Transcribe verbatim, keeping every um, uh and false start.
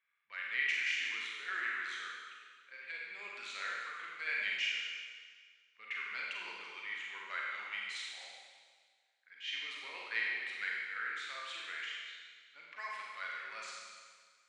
By nature she was very reserved and had no desire for companionship, but her mental abilities were by no means small, and she was well able to make various observations and profit by their lesson.